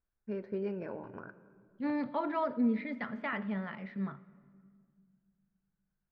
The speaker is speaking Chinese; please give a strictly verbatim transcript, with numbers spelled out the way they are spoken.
可以推荐给我吗？嗯，欧洲你是想夏天来是吗？